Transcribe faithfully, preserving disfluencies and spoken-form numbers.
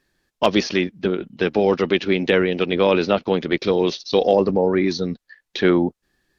obviously the, the border between Derry and Donegal is not going to be closed, so all the more reason to